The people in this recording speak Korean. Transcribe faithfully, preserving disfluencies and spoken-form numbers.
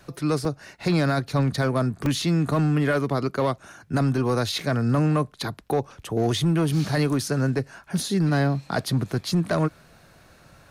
들러서 행여나 경찰관 불신 검문이라도 받을까봐 남들보다 시간을 넉넉 잡고 조심조심 다니고 있었는데 할 수 있나요? 아침부터 진땀을